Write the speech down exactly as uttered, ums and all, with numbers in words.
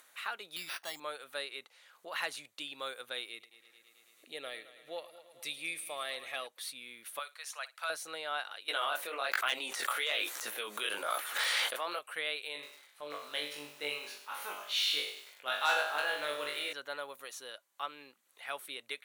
How do you stay motivated? What has you demotivated? You know, what do you find helps you focus? Like, personally, I, you know, I feel like I need to create to feel good enough. If I'm not creating, if I'm not making things, I feel like shit. Like, I don't, I don't know what it is. I don't know whether it's a unhealthy addiction